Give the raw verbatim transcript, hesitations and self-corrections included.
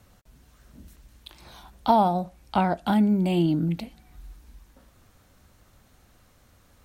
All are unnamed.